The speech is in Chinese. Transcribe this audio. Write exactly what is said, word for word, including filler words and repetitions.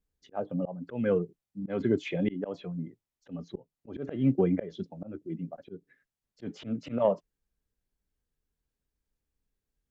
其他什么老板都没有没有这个权利要求你这么做。我觉得在英国应该也是同样的规定吧，就就听听到。